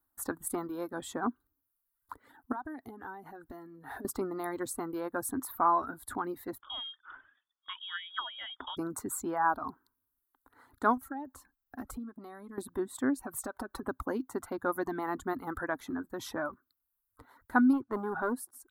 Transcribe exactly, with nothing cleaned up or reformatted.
of the San Diego show. Robert and I have been hosting the Narrator San Diego since fall of twenty fifteen to Seattle. Don't fret, a team of narrators boosters have stepped up to the plate to take over the management and production of the show. Come meet the new hosts